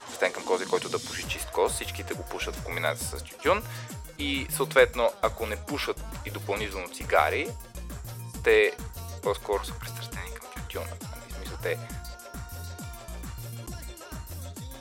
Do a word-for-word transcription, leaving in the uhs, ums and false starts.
стенкам кози, който да пуши чист кос. Всичките го пушат в комбинация с тютюн. И съответно, ако не пушат и допълнително цигари, те по-скоро са пристрастени към тютюна. В смисъл, те